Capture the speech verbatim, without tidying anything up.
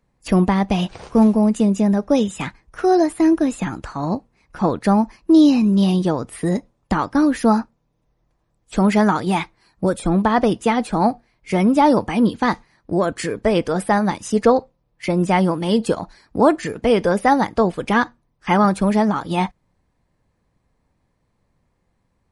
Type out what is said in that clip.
穷八贝恭恭敬敬地跪下，磕了三个响头，口中念念有词，祷告说：穷神老爷，我穷八贝家穷，人家有白米饭，我只备得三碗稀粥；人家有美酒，我只备得三碗豆腐渣，还望穷神老爷